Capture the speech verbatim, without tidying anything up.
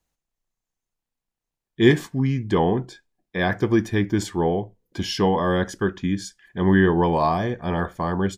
If we don't actively take this role to show our expertise and we rely on our farmers